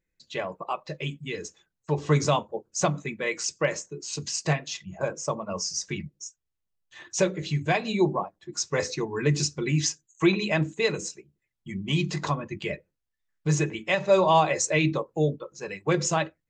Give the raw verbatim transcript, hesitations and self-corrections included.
jail for up to eight years for, for example, something they express that substantially hurts someone else's feelings. So if you value your right to express your religious beliefs freely and fearlessly, you need to comment again. Visit the forsa dot org dot z a website